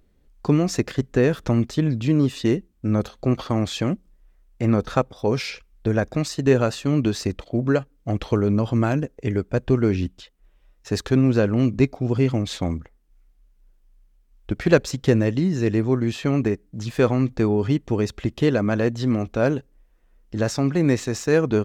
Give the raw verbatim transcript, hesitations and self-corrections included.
Comment ces critères tentent-ils d'unifier notre compréhension et notre approche de la considération de ces troubles entre le normal et le pathologique? C'est ce que nous allons découvrir ensemble. Depuis la psychanalyse et l'évolution des différentes théories pour expliquer la maladie mentale, il a semblé nécessaire de